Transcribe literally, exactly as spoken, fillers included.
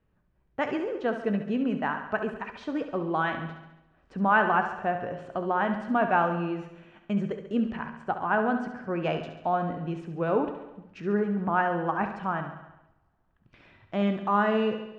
that isn't just going to give me that, but is actually aligned to my life's purpose, aligned to my values, and to the impact that I want to create on this world during my lifetime. And I